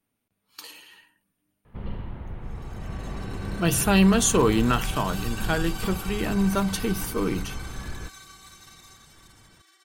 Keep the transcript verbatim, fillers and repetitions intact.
Mae thymus ŵyn a lloi yn cael eu cyfri yn ddanteithfwyd.